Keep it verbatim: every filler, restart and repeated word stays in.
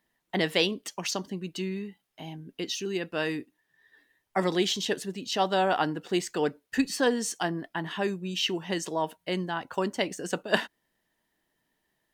an event or something we do. Um, it's really about our relationships with each other and the place God puts us, and, and how we show his love in that context. It's a bit,